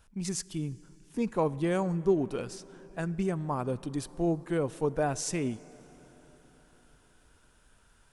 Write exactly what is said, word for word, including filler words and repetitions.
Missus King, think of your own daughters and be a mother to this poor girl for their sake.